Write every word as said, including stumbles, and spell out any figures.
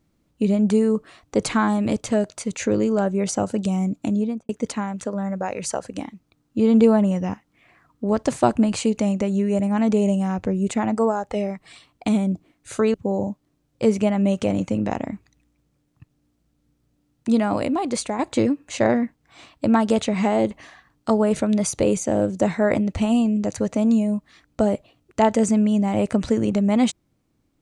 You didn't do the time it took to truly love yourself again, and you didn't take the time to learn about yourself again. You didn't do any of that. What the fuck makes you think that you getting on a dating app or you trying to go out there and free people is going to make anything better? You know, it might distract you, sure. It might get your head away from the space of the hurt and the pain that's within you, but that doesn't mean that it completely diminishes.